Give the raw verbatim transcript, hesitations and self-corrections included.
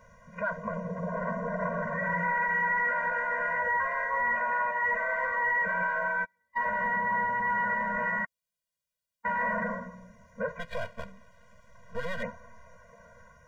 Casper. Mister Chapman, good evening.